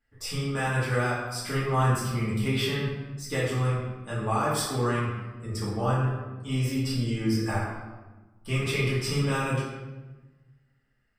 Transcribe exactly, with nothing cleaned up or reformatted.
Team Manager app streamlines communication, scheduling, and live scoring into one easy-to-use app. Game Changer Team Manager